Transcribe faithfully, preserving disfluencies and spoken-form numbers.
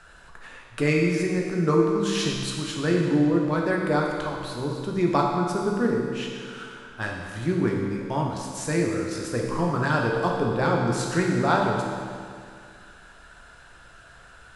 Gazing at the noble ships which lay moored by their gaff topsails to the abutments of the bridge, and viewing the honest sailors as they promenaded up and down the string ladders,